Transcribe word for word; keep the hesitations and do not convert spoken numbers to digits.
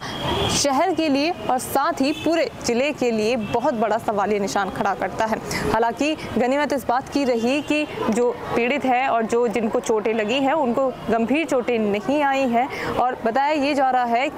शहर के लिए और साथ ही पूरे ज़िले के लिए बहुत बड़ा सवालिया निशान खड़ा करता है। हालांकि गनीमत इस बात की रही कि जो पीड़ित है और जो जिनको चोटें लगी हैं उनको गंभीर चोटें नहीं आई हैं और बताया ये जा रहा है